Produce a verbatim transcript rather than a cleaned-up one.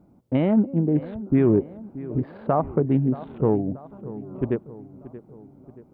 and in the spirit he suffered in his soul to the